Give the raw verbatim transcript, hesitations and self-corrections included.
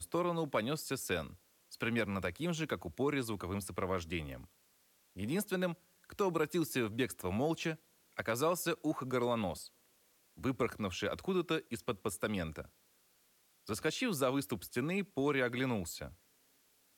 В сторону понесся Сен с примерно таким же, как у Пори, звуковым сопровождением. Единственным, кто обратился в бегство молча, оказался Ухо-горлонос, выпорхнувший откуда-то из-под постамента. Заскочив за выступ стены, Пори оглянулся.